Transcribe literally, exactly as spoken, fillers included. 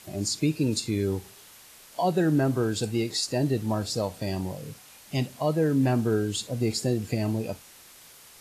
and speaking to other members of the extended Marcel family and other members of the extended family of